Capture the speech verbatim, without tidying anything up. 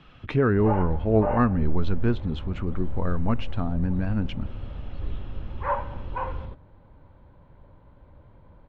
To carry over a whole army was a business which would require much time and management.